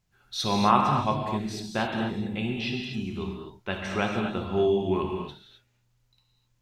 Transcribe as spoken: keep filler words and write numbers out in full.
Sir Martin Hopkins battling an ancient evil that threatened the whole world.